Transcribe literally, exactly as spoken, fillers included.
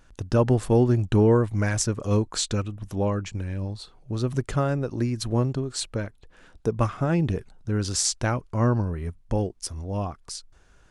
The double folding door of massive oak studded with large nails was of the kind that leads one to expect that behind it there is a stout armory of bolts and locks.